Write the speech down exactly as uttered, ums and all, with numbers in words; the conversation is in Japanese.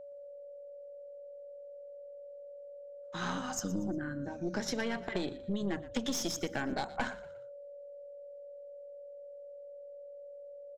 ああ、そうなんだ。昔はやっぱりみんな敵視してたんだ。